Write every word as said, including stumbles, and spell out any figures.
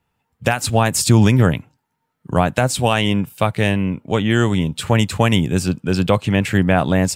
That's why it's still lingering, right? That's why in fucking, what year are we in? twenty twenty, there's a there's a documentary about Lance